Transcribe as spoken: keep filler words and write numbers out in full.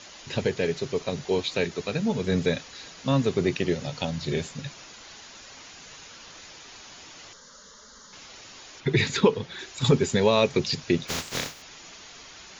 食べたりちょっと観光したりとかでも全然満足できるような感じですね。そう、そうですね。わーっと散っていきますね。